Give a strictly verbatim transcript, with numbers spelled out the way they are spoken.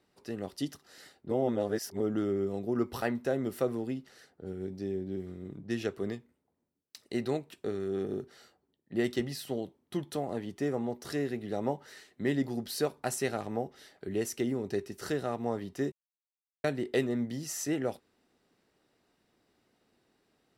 leur titre dans Marvel, le, en gros le prime time favori euh, des, de, des Japonais. Et donc euh, les A K B sont tout le temps invités, vraiment très régulièrement, mais les groupes sœurs assez rarement. Les S K I ont été très rarement invités. Les N M B, c'est leur